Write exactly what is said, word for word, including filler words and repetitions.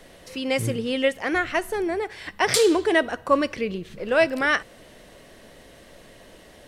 في ناس الهيلرز انا حاسه ان انا اخري ممكن ابقى كوميك ريليف اللي هو يا جماعه